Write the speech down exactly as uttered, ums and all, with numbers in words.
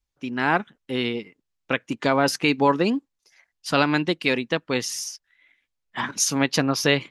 patinar, eh, practicaba skateboarding, solamente que ahorita pues, ah, su mecha, no sé,